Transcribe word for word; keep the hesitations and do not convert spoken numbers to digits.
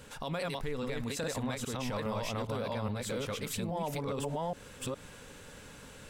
I'll make the appeal again. We said it on next week's show, and I'll do it again on next week's show. If you are one of those